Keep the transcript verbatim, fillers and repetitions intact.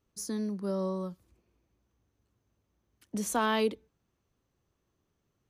person will decide